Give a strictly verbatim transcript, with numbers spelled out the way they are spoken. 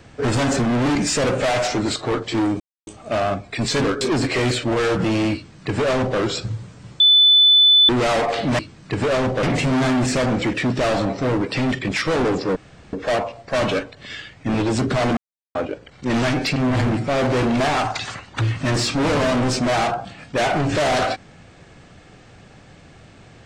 presents a unique set of facts for this court to uh, consider. This is a case where the developers throughout nineteen ninety-seven through two thousand four retained control over the pro project, and it is a condominium project. In nineteen ninety-five, they mapped and swore on this map that, in fact,